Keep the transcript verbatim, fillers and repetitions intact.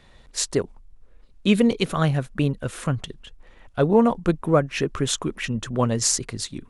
Still, even if I have been affronted, I will not begrudge a prescription to one as sick as you.